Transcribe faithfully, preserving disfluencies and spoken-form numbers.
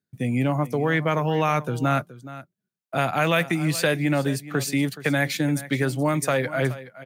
thing. You don't have to worry about a whole lot. There's not, there's not, uh, I like that you said, you know, these perceived connections, because once I, I,